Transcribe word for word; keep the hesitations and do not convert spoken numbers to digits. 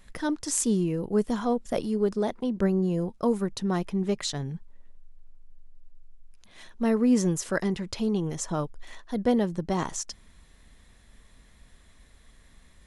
come to see you with the hope that you would let me bring you over to my conviction. My reasons for entertaining this hope had been of the best.